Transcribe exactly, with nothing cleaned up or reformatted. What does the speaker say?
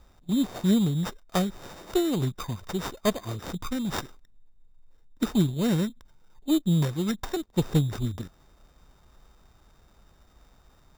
we humans are fairly conscious of our supremacy. If we weren't, we'd never attempt the things we do.